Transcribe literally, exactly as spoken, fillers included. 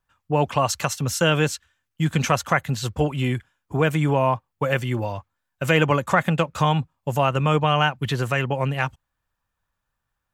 world-class customer service, you can trust Kraken to support you, whoever you are, wherever you are. Available at kraken dot com or via the mobile app, which is available on the Apple